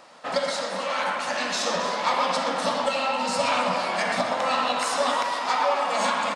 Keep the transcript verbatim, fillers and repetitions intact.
that survived cancer. I want you to come down this aisle and come around up front. I want you to have to